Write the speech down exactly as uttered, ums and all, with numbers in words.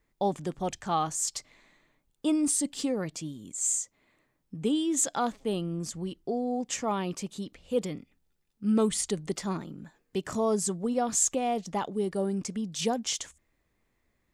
of the podcast. Insecurities. These are things we all try to keep hidden most of the time because we are scared that we're going to be judged.